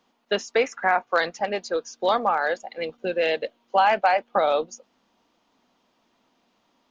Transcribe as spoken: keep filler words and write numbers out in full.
The spacecraft were intended to explore Mars and included flyby probes,